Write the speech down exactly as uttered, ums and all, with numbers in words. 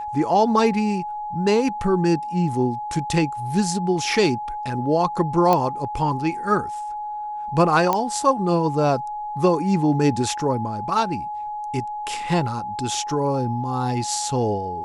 The Almighty may permit evil to take visible shape and walk abroad upon the earth. But I also know that though evil may destroy my body, it cannot destroy my soul.